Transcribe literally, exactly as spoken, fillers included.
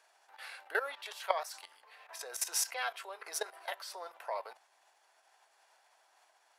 Barry Jachowski says Saskatchewan is an excellent province